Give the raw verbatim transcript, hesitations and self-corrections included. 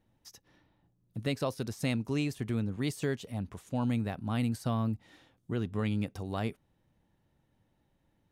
And thanks also to Sam Gleaves for doing the research and performing that mining song, really bringing it to light.